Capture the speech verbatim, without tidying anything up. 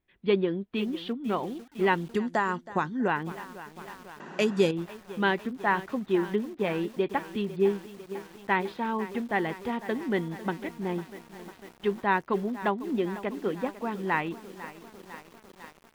và những tiếng súng nổ làm chúng ta hoảng loạn. Ấy vậy mà chúng ta không chịu đứng dậy để tắt tivi. Tại sao chúng ta lại tra tấn mình bằng cách này? Chúng ta không muốn đóng những cánh cửa giác quan lại.